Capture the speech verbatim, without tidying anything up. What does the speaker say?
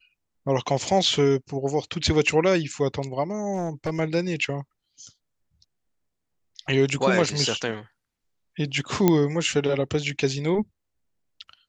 Alors qu'en France, euh, pour voir toutes ces voitures-là, il faut attendre vraiment pas mal d'années, tu vois. Et euh, du coup, moi, Ouais, je c'est me suis... certain. Et du coup, euh, moi, je suis allé à la place du casino.